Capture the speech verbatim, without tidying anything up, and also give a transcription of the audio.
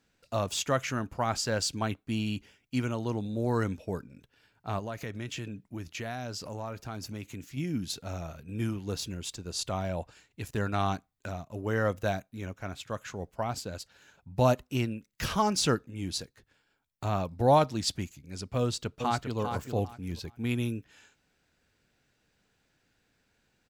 of structure and process might be even a little more important. Uh, like I mentioned with jazz, a lot of times may confuse uh, new listeners to the style if they're not uh, aware of that, you know, kind of structural process. But in concert music, uh, broadly speaking, as opposed to popular, to popular or folk music, meaning